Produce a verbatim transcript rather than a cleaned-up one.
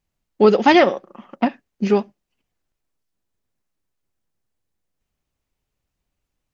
我我发现，哎，你说。